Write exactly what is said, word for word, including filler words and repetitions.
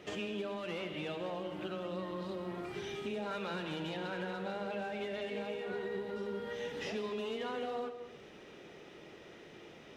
Signore Dio vostro, Yamaniniana Marayena, Shuminano.